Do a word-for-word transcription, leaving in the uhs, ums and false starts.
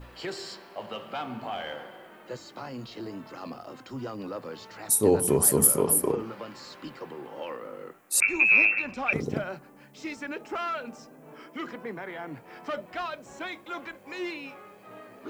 Kiss of the Vampire. The spine-chilling drama of two young lovers trapped so, in a, so, so, so, so. a world of unspeakable horror. You've hypnotized her. She's in a trance. Look at me, Marianne. For God's sake, look at me.